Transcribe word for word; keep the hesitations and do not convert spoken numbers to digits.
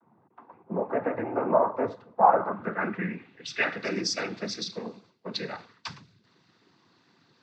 Located in the northwest part of the country, its capital is San Francisco, Gotera.